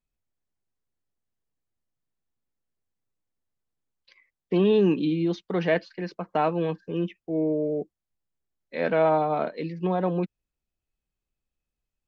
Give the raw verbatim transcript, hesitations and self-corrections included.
Sim, e os projetos que eles passavam, assim, tipo, era, eles não eram muito